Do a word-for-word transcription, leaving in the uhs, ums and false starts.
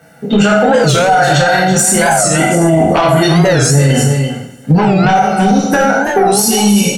Tu já começou, já, já iniciasse a vida de desenho na tinta ou se